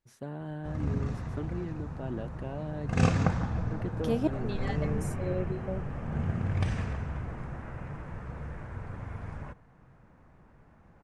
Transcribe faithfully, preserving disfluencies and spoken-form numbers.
Sales sonriendo para la calle, porque Qué todos quieren genial, en ver. serio.